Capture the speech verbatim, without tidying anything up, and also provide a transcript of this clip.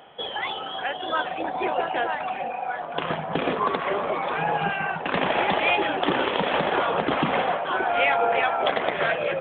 Это у нас пенсия сейчас.